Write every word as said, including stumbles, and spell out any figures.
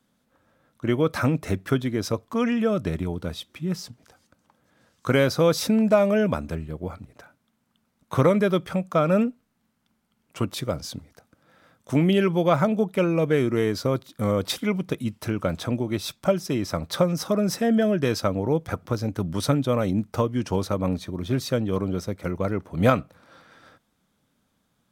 그리고 당 대표직에서 끌려 내려오다시피 했습니다. 그래서 신당을 만들려고 합니다. 그런데도 평가는 좋지가 않습니다. 국민일보가 한국갤럽에 의뢰해서 칠 일부터 이틀간 전국의 십팔 세 이상 천삼십삼 명을 대상으로 백 퍼센트 무선전화 인터뷰 조사 방식으로 실시한 여론조사 결과를 보면